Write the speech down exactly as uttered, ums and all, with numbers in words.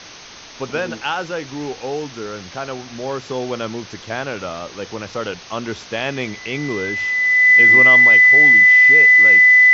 But then as I grew older, and kind of more so when I moved to Canada, like when I started understanding English, is when I'm like, holy shit, like